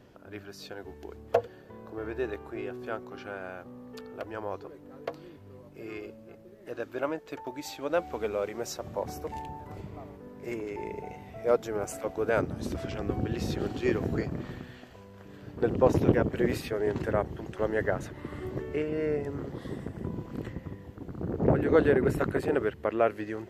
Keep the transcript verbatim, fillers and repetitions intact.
riflessione con voi. Come vedete qui a fianco c'è la mia moto e, ed è veramente pochissimo tempo che l'ho rimessa a posto e, e oggi me la sto godendo, mi sto facendo un bellissimo giro qui nel posto che a brevissimo diventerà appunto la mia casa. E voglio cogliere questa occasione per parlarvi di un